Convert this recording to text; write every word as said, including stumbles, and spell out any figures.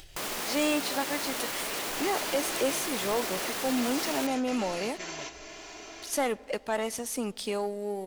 Gente, não acredito. Meu, esse, esse jogo ficou muito na minha memória. Sério, parece assim que eu